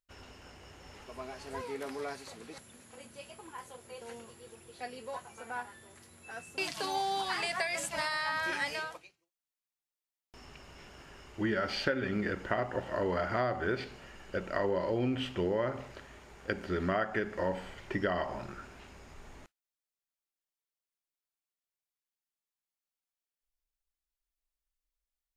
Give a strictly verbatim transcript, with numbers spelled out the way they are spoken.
Kapanga siya ng kilo mula sa sulit. Reject ito mga asorte. Kalibo sa ba? two liters na ano. We are selling a part of our harvest at our own store at the market of Tigaon.